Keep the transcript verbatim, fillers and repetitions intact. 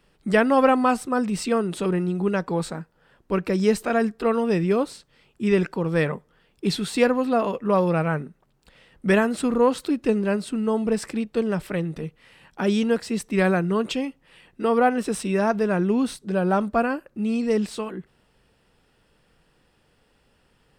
Ya no habrá más maldición sobre ninguna cosa, porque allí estará el trono de Dios y del Cordero, y sus siervos lo, lo adorarán. Verán su rostro y tendrán su nombre escrito en la frente. Allí no existirá la noche, no habrá necesidad de la luz de la lámpara ni del sol.